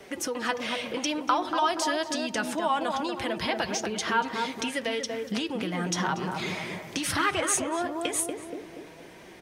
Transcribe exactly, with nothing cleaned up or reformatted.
gezogen hat, in dem auch Leute, die davor noch nie Pen and Paper gespielt haben, diese Welt lieben gelernt haben. Die Frage ist nur, ist